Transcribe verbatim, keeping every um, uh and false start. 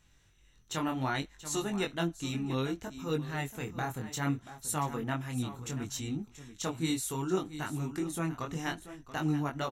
Trong năm ngoái, số doanh nghiệp đăng ký mới thấp hơn hai phẩy ba phần trăm so với năm hai nghìn không trăm mười chín, trong khi số lượng tạm ngừng kinh doanh có thời hạn, tạm ngừng hoạt động